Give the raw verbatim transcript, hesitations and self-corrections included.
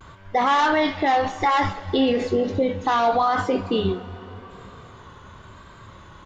The highway curves southeast into Tawas City.